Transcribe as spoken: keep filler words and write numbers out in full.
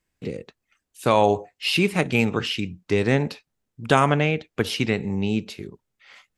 did. So she's had games where she didn't dominate, but she didn't need to.